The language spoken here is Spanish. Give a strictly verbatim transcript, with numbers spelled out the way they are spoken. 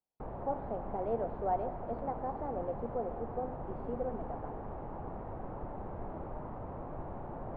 Jorge Calero Suárez es la casa del equipo de fútbol Isidro Metapán.